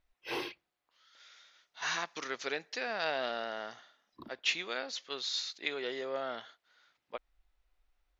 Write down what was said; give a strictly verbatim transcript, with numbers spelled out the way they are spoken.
Ah, pues referente a, a Chivas, pues digo, ya lleva